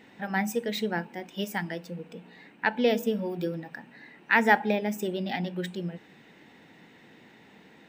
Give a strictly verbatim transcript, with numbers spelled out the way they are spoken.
रोमांसे कशी वागतात हे सांगायचे होते. आपले असे होऊ देऊ नका. आज आपल्याला सेवेने अनेक गोष्टी मिळतात.